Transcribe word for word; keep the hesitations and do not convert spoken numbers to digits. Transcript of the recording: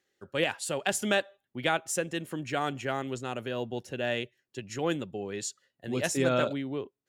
But yeah, so estimate we got sent in from John. John was not available today to join the boys. And What's the estimate the, uh, that we will...